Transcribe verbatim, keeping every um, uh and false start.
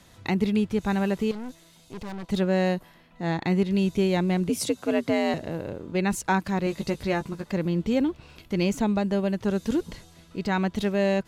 ඇඳිරි නීතිය පනවලා තියෙනවා. ඊට අමතරව ඇඳිරි නීතිය යම් යම් දිස්ත්‍රික් වලට වෙනස් ආකාරයකට ක්‍රියාත්මක කරමින් තියෙනවා. ඉතින් ඒ සම්බන්ධව වන තොරතුරුත් ඊට අමතරව